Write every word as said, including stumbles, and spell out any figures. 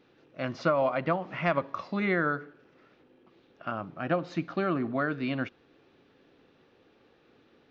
And so I don't have a clear, um, I don't see clearly where the intersection